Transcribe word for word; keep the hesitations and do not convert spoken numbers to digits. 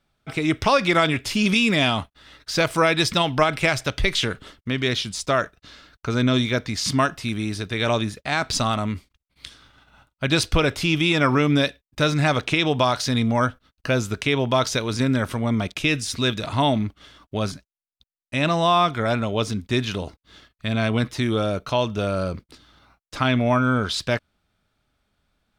Okay, you probably get on your T V now, except for I just don't broadcast a picture. Maybe I should start, because I know you got these smart T Vs that they got all these apps on them. I just put a T V in a room that doesn't have a cable box anymore, because the cable box that was in there from when my kids lived at home was analog, or I don't know, wasn't digital. And I went to, uh, called uh, Time Warner or Spectrum.